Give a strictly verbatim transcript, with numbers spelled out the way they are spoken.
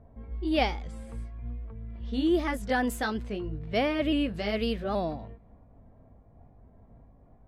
Yes. He has done something very, very wrong.